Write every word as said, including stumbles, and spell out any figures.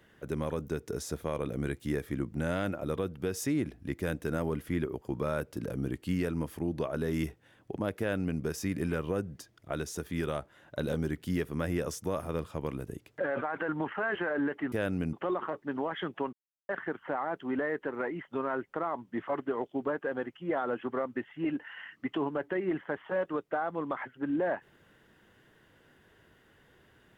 عندما ردت السفارة الأمريكية في لبنان على رد باسيل اللي كان تناول فيه العقوبات الأمريكية المفروضة عليه، وما كان من باسيل إلا الرد على السفيرة الأمريكية. فما هي أصداء هذا الخبر لديك؟ بعد المفاجأة التي كان من انطلقت من واشنطن آخر ساعات ولاية الرئيس دونالد ترامب بفرض عقوبات أمريكية على جبران باسيل بتهمتي الفساد والتعامل مع حزب الله.